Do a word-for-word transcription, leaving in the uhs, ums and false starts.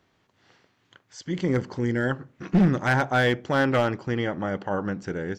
Speaking of cleaner, I, I planned on cleaning up my apartment today,